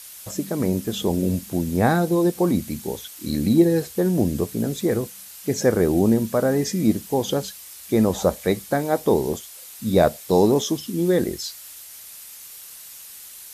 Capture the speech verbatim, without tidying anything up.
Básicamente son un puñado de políticos y líderes del mundo financiero que se reúnen para decidir cosas que nos afectan a todos y a todos sus niveles.